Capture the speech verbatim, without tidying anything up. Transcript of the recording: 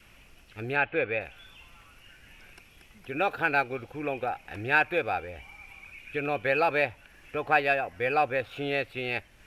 အများအတွက်ပဲကျွန်တော်ခန္ဓာကိုယ်တစ်ခုလုံးကအများအတွက်ပါပဲကျွန်တော်ဘယ်လောက်ပဲဒုက္ခရောက်ရောက်ဘယ်လောက်ပဲဆင်းရဲဆင်းရဲ